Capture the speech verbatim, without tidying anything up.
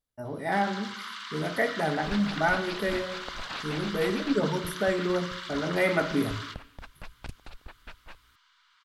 ở Hội An ấy, thì nó cách Đà Nẵng ba mươi cây, thì lúc đấy rất nhiều homestay luôn và nó ngay mặt biển.